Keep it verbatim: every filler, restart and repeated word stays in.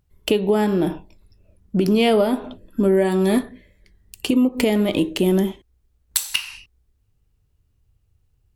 ki gwana, binyewa, muranga ki mukene i kine.